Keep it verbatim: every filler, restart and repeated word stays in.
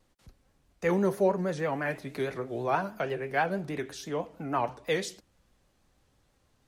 Té una forma geomètrica irregular allargada en direcció nord-est.